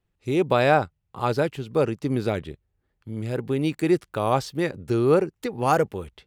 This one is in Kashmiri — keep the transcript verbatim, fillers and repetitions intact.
ہے بایا، از ہا چھُس بہٕ رٕتہِ مِزاجہِ ۔ مہربٲنی كرِتھ كاس مے٘ دٲر تہِ وارٕ پٲٹھۍ ۔